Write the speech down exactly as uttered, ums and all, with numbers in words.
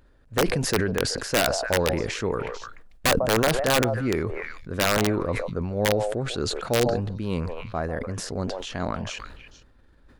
They considered their success already assured, but they left out of view the value of the moral forces called into being by their insolent challenge.